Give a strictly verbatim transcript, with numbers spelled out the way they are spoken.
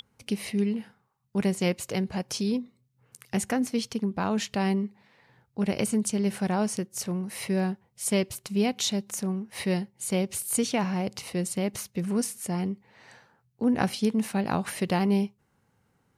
Gefühl oder Selbstempathie als ganz wichtigen Baustein oder essentielle Voraussetzung für Selbstwertschätzung, für Selbstsicherheit, für Selbstbewusstsein und auf jeden Fall auch für deine